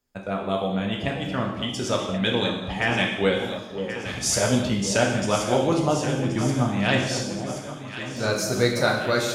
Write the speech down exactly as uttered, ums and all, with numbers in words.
at that level, man. You can't be throwing pizzas up the middle in panic with seventeen seconds left. What was Mazepin doing on the ice? That's the big time question.